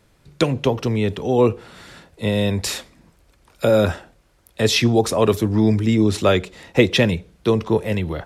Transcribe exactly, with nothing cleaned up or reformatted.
don't talk to me at all. And uh, as she walks out of the room, Leo's like, hey, Jenny, don't go anywhere.